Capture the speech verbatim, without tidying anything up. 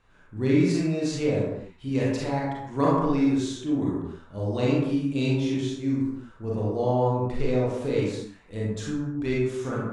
Raising his head, he attacked grumpily the steward, a lanky, anxious youth with a long, pale face and two big front